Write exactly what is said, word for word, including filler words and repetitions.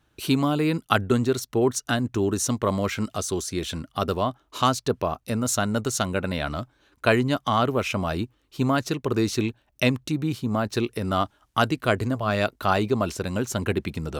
Himalayan adventure sports and tourism promotion association അഥവാ HASTPA എന്ന സന്നദ്ധ സംഘടനയാണ് കഴിഞ്ഞ ആറ് വർഷമായി ഹിമാചൽ പ്രദേശിൽ എംടിബി ഹിമാചൽ എന്ന അതികഠിനമായ കായിക മത്സരങ്ങൾ സംഘടിപ്പിക്കുന്നത്.